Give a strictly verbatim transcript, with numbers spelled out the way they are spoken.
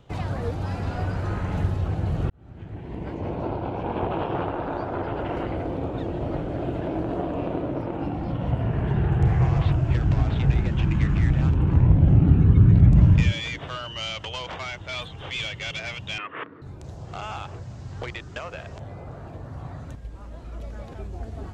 We didn't know that.